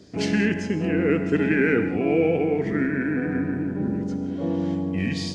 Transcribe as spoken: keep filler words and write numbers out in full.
Чуть не тревожит.